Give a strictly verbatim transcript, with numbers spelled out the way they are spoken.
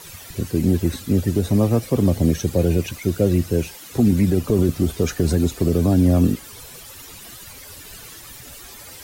To nie, nie tylko sama platforma, tam jeszcze parę rzeczy przy okazji też. Punkt widokowy plus troszkę zagospodarowania.